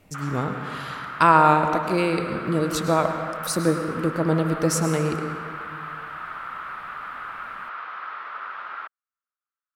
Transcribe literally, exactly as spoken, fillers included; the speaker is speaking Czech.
A taky měli třeba v sobě do kamene vytesaný